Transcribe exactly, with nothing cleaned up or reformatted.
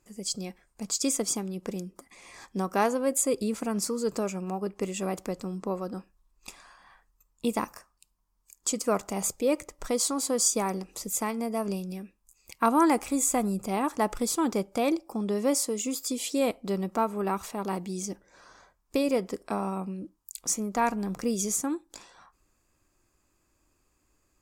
точнее, почти совсем не принято. Но оказывается, и французы тоже могут переживать по этому поводу. Итак, четвертый аспект – pression sociale, социальное давление. Avant la crise sanitaire, la pression était telle qu'on devait se justifier de ne pas vouloir faire la bise. Перед э, санитарным кризисом